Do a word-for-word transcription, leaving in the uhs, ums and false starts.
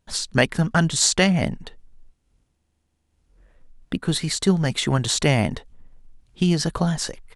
must make them understand. Because he still makes you understand. He is a classic.